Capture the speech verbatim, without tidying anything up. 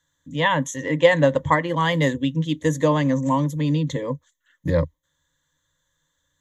Yeah, it's again, the the party line is, "We can keep this going as long as we need to." Yeah.